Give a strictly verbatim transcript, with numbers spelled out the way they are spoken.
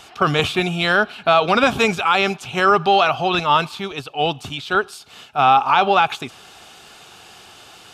permission here. Uh, one of the things I am terrible at holding on to is old t-shirts. Uh, I will actually